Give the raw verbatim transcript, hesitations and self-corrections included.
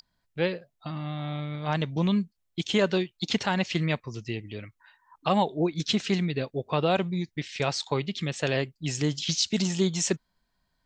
Ve eee, hani bunun iki ya da iki tane film yapıldı diye biliyorum. Ama o iki filmi de o kadar büyük bir fiyaskoydu ki mesela izleyici hiçbir izleyicisi